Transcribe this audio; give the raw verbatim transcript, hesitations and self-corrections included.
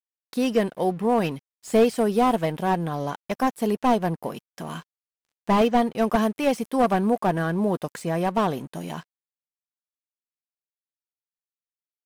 Keegan O'Brien seisoi järven rannalla ja katseli päivän koittoa. Päivän, jonka hän tiesi tuovan mukanaan muutoksia ja valintoja.